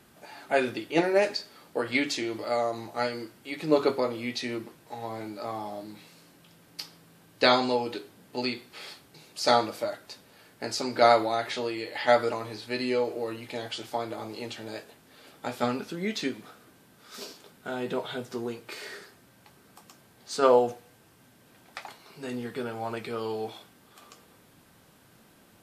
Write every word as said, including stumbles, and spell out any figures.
either the internet or YouTube. Um, I'm. You can look up on YouTube on um, download bleep sound effect, and some guy will actually have it on his video, or you can actually find it on the internet. I found it through YouTube. I don't have the link. So then you're gonna want to go